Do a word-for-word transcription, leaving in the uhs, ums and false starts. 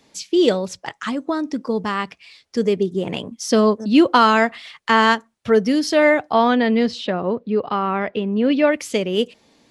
feels, but I want to go back to the beginning. So you are a producer on a news show. You are in New York City.